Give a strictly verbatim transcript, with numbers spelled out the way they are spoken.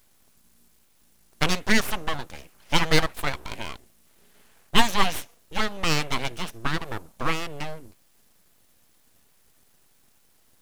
an impossibility for me to clap my hand. Here's this young man that had just bought him a brand new